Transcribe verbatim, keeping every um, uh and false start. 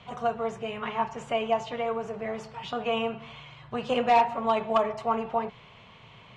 The Clippers game, I have to say, yesterday was a very special game. We came back from like, what, a twenty point